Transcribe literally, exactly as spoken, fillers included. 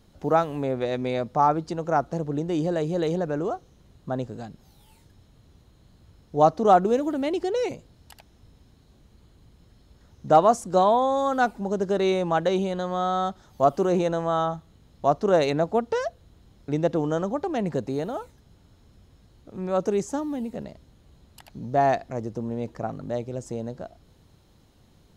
පුරන් මේ මේ පාවිච්චි නොකර අත්හැරපු ලිඳ ඉහළ ඉහළ ඉහළ බැලුවා මණික ගන්න. වතුර අඩු වෙනකොට මණික නේ. දවස් ගාණක් මොකද කරේ? මඩ ඉහෙනවා, වතුර ඉහෙනවා. වතුර එනකොට ලිඳට උනනකොට මණික තියෙනවා. මේ වතුර ඉස්සම් මණික නැහැ. බෑ රජතුමනි මේක කරන්න බෑ කියලා සේනක